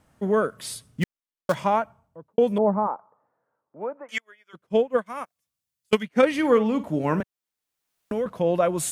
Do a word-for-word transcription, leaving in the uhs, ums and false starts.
works. You were hot or cold nor hot. Would that you were either cold or hot. So because you are lukewarm nor cold, I will